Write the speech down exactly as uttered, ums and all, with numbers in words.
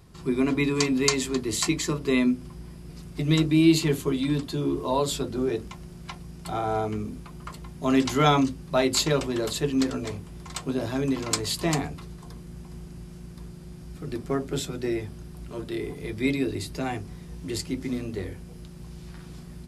We're going to be doing this with the six of them. It may be easier for you to also do it um, on a drum by itself without setting it on a, without having it on a stand. For the purpose of the of the video this time, I'm just keeping it in there.